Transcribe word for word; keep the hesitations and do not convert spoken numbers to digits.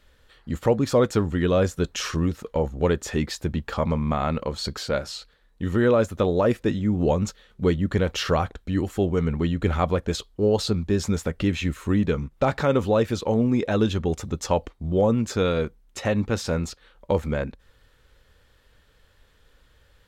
You've probably started to realize the truth of what it takes to become a man of success. You've realized that the life that you want, where you can attract beautiful women, where you can have like this awesome business that gives you freedom, that kind of life is only eligible to the top one to ten percent of men.